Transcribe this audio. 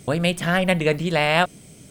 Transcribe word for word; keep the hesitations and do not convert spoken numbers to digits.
โอ้ยไม่ใช่นั่นเดือนที่แล้ว